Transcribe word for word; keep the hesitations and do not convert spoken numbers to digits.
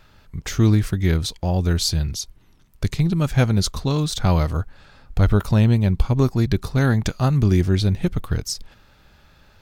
truly forgives all their sins. The kingdom of heaven is closed, however, by proclaiming and publicly declaring to unbelievers and hypocrites